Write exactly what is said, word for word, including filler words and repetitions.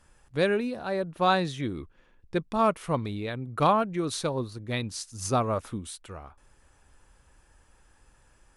Verily I advise you, depart from me, and guard yourselves against Zarathustra.